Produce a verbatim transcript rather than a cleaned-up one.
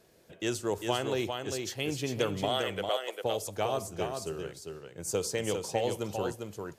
Israel finally, Israel finally is changing, is changing their mind their about mind the false about gods that they're serving. serving. And so Samuel, and so Samuel calls, them, calls to them to repent.